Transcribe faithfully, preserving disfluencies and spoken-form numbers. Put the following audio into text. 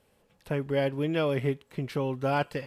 type rad window, I hit Control dot to